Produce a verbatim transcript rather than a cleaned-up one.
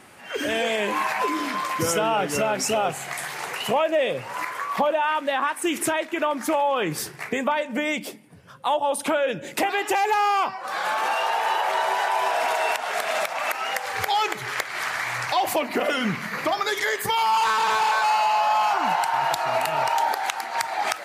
Ey. Stark, stark, stark. Freunde, heute Abend, er hat sich Zeit genommen für euch. Den weiten Weg, auch aus Köln. Kevin Teller! Und auch von Köln, Dominik Rietzmann!